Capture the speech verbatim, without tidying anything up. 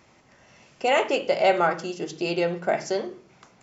can I take the M R T to Stadium Crescent